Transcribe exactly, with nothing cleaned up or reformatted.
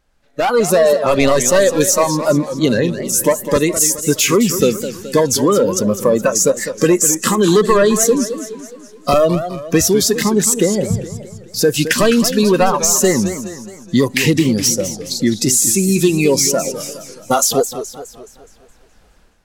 That is a, I mean, I say it with some, um, you know, it's like, but it's the truth of God's word, I'm afraid. That's a, but it's kind of liberating, um, but it's also kind of scary. So if you claim to be without sin, you're kidding yourselves. You're deceiving yourself. That's what...